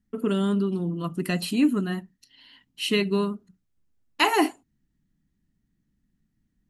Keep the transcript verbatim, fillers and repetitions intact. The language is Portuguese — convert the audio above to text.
procurando no, no aplicativo, né? Chegou. É,